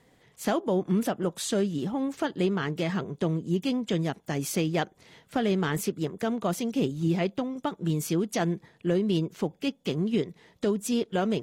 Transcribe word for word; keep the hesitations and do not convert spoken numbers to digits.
搜捕五十六歲疑兇弗里曼嘅行動已經進入第四日。弗里曼涉嫌今個星期二喺東北面小鎮裏面伏擊警員，導致兩名